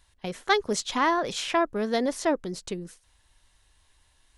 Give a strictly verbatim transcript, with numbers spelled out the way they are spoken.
A thankless child is sharper than a serpent's tooth.